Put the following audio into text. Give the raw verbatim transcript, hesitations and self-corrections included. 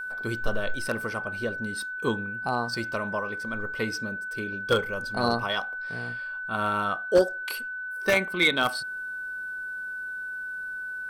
Då hittade, istället för att köpa en helt ny ugn ah. så hittade de bara liksom en replacement till dörren som ah. hade pajat. Ah. Uh, och thankfully enough